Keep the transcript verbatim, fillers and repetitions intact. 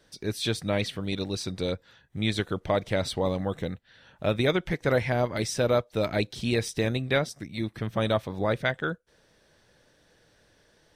It's just nice for me to listen to music or podcasts while I'm working. Uh, the other pick that I have, I set up the IKEA standing desk that you can find off of Lifehacker.